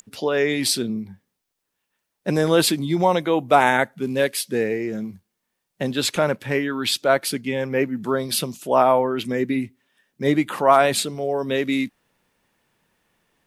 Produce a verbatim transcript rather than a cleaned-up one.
place. And and then listen, you want to go back the next day and and just kind of pay your respects again, maybe bring some flowers, maybe maybe cry some more, maybe